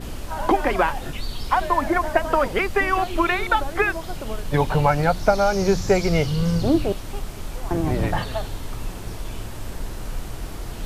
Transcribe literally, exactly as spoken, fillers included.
今回は安藤弘樹さんと平成をプレイバック。よく間に合ったな、にじゅっ世紀に。にじゅっ世紀間に合った。